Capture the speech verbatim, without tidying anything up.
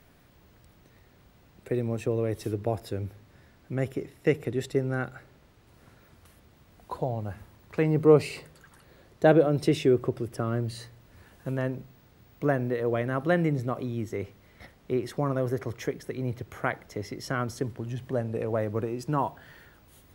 pretty much all the way to the bottom, and make it thicker just in that corner. Clean your brush, dab it on tissue a couple of times, and then blend it away. Now blending is not easy. It's one of those little tricks that you need to practice. It sounds simple, just blend it away, but it's not.